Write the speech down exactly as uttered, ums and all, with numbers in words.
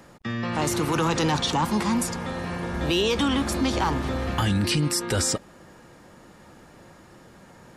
Weißt du, wo du heute Nacht schlafen kannst? Wehe, du lügst mich an. Ein Kind, das